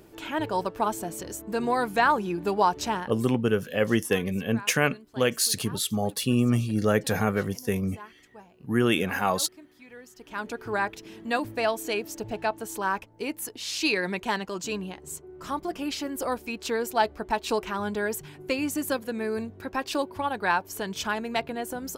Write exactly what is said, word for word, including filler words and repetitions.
mechanical the process is, the more value the watch has. A little bit of everything, and, and Trent likes to keep a small team. He liked to have everything really in-house. No computers to counter-correct, no fail-safes to pick up the slack. It's sheer mechanical genius. Complications or features like perpetual calendars, phases of the moon, perpetual chronographs, and chiming mechanisms